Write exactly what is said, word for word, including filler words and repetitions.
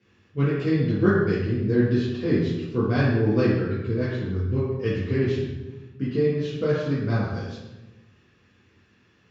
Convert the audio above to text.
When it came to brick making, their distaste for manual labor in connection with book education became especially manifest.